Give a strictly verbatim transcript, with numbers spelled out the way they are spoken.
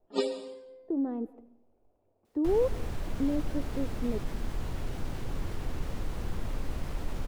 Du meinst, du müsstest es mit